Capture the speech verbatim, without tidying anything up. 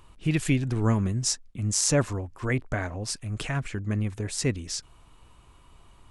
He defeated the Romans in several great battles and captured many of their cities.